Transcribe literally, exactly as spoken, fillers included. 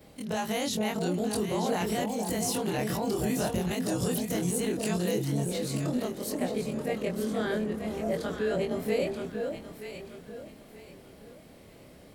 Barège, maire de Montauban, la réhabilitation de la Grande Rue va permettre de revitaliser le cœur de la ville. Je suis contente pour ce quartier des Nouvelles qui a besoin d'être un peu rénové.